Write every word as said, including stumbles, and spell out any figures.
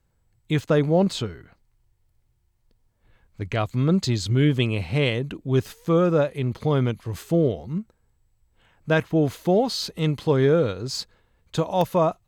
if they want to. The government is moving ahead with further employment reform that will force employers to offer